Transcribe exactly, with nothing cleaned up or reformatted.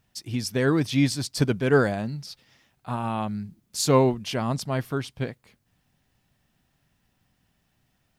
He's there with Jesus to the bitter end. Um, so John's my first pick.